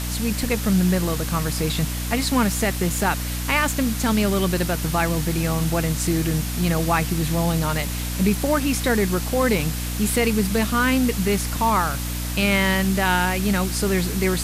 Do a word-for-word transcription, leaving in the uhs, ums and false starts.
So we took it from the middle of the conversation. I just want to set this up. I asked him to tell me a little bit about the viral video and what ensued and, you know, why he was rolling on it. And before he started recording, he said he was behind this car. And, uh, you know, so there's there was